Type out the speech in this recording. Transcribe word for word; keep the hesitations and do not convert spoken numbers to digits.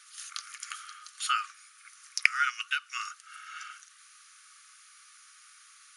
So, alright, I'm gonna dip my